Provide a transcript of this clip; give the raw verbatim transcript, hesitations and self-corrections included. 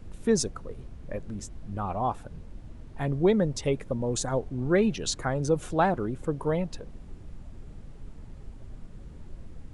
physically, at least not often, and women take the most outrageous kinds of flattery for granted.